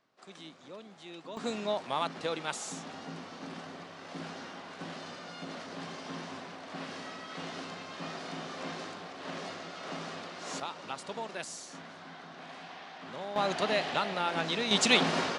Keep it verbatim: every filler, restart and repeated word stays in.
くじよんじゅうごふんを回っております。さあラストボールです。ノーアウトでランナーが二塁一塁。